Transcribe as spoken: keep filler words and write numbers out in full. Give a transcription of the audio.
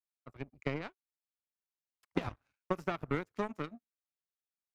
Wat er in IKEA? Ja, wat is daar gebeurd? Klanten